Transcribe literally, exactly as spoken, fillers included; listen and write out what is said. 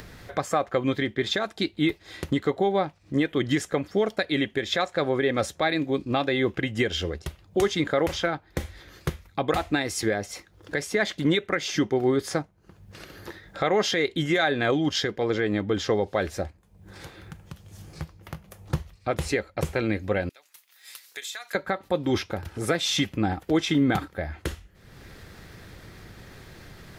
Посадка внутри перчатки, и никакого нету дискомфорта, или перчатка во время спаррингу, надо ее придерживать. Очень хорошая обратная связь. Костяшки не прощупываются. Хорошее, идеальное, лучшее положение большого пальца от всех остальных брендов. Перчатка как подушка, защитная, очень мягкая.